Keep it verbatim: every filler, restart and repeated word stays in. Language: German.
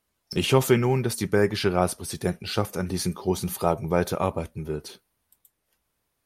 Ich hoffe nun, dass die belgische Ratspräsidentschaft an diesen großen Fragen weiter arbeiten wird.